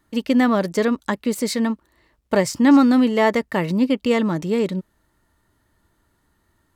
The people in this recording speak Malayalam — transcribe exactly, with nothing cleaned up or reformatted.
രിക്കുന്ന മെർജറും അക്വിസിഷനും പ്രശ്നമൊന്നും ഇല്ലാതെ കഴിഞ്ഞുകിട്ടിയാൽ മതിയായിരുന്നു.